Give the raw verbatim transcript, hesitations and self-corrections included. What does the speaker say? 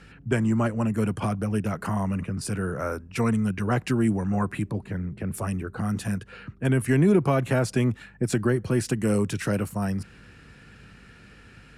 then you might want to go to podbelly dot com and consider uh, joining the directory where more people can can find your content. And if you're new to podcasting, it's a great place to go to try to find